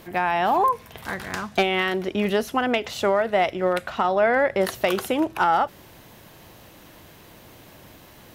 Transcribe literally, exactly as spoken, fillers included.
Argyle. Argyle. And you just want to make sure that your color is facing up.